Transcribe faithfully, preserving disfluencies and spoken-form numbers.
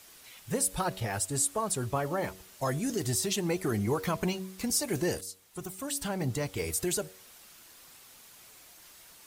This podcast is sponsored by Ramp. Are you the decision maker in your company? Consider this. For the first time in decades, there's a